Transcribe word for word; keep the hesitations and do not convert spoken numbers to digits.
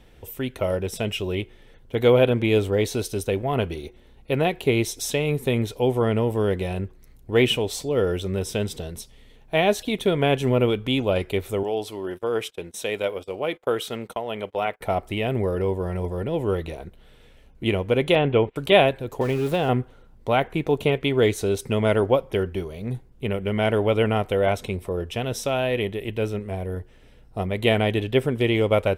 free card, essentially, to go ahead and be as racist as they want to be. In that case, saying things over and over again, racial slurs in this instance. I ask you to imagine what it would be like if the roles were reversed and say that was a white person calling a black cop the N-word over and over and over again. You know, but again, don't forget, according to them, black people can't be racist no matter what they're doing. You know, no matter whether or not they're asking for a genocide, it, it doesn't matter. Um, again, I did a different video about that